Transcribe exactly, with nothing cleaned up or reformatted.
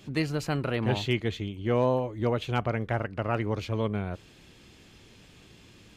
des de San Remo. Que sí, que sí. Jo, jo vaig anar per encàrrec de Ràdio Barcelona